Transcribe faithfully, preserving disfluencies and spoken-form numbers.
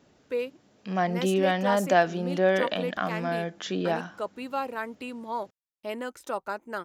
Pe, Nestlé Mandirana, classic milk Davinder and chocolate candy आनी Amartya. Kapiva रानटी म्होंव हे नग स्टॉकांत ना